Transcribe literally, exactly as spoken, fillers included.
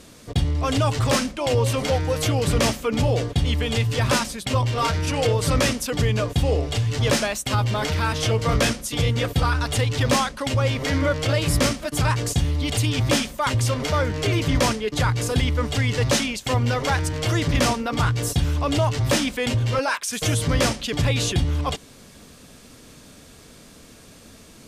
I knock on doors of what was yours and often more. Even if your house is blocked like Jaws, I'm entering at four. You best have my cash or I'm empty in your flat. I take your microwave in replacement for tax. Your T V, fax on phone, leave you on your jacks. I'll even free the cheese from the rats creeping on the mats. I'm not thieving, relax, it's just my occupation. I